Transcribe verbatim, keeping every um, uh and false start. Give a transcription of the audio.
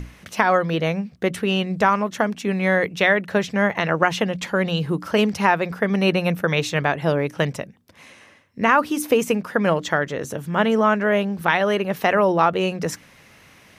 tower meeting between Donald Trump Junior, Jared Kushner, and a Russian attorney who claimed to have incriminating information about Hillary Clinton. Now he's facing criminal charges of money laundering, violating a federal lobbying disclosure.